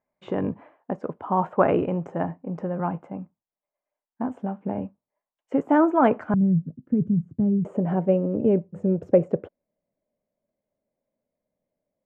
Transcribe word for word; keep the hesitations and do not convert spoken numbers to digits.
a sort of pathway into into the writing. That's lovely. So it sounds like kind of creating space and having, you know, some space to play.